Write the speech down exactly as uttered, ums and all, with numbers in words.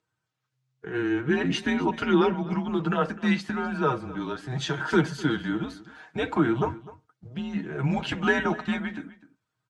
Ee, ve işte oturuyorlar, bu grubun adını artık değiştirmemiz lazım diyorlar. Senin şarkıları söylüyoruz. Ne koyalım? Bir e, Mookie Blaylock diye bir